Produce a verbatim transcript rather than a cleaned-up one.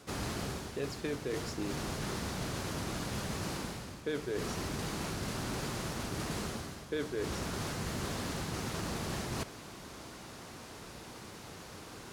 Jetzt Philpixen. Philpixen. Philpixen.